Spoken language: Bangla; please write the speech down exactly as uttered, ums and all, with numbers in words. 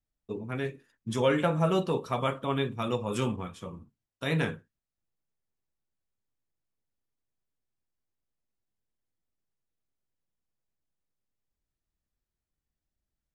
তো ওখানে জলটা ভালো, তো খাবারটা অনেক ভালো হজম হয় সব, তাই না?